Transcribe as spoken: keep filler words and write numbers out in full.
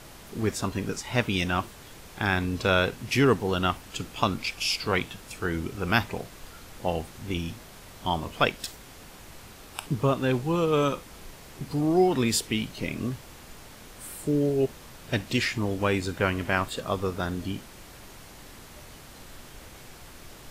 with something that's heavy enough and uh, durable enough to punch straight through the metal of the armor plate. But there were, broadly speaking, four additional ways of going about it other than the